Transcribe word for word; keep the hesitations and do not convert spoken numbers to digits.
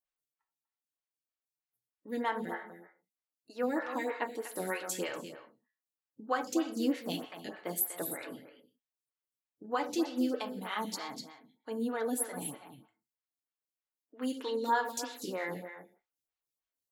Remember, you're part of the story too. What did you think of this story? What did you imagine when you were listening? We'd love to hear